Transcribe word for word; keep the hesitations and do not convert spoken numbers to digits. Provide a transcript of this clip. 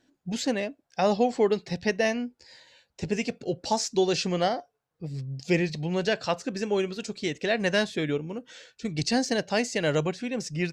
Bu sene Al Horford'un tepeden tepedeki o pas dolaşımına verir, bulunacağı katkı bizim oyunumuzu çok iyi etkiler. Neden söylüyorum bunu? Çünkü geçen sene Tyson'a Robert Williams girdi.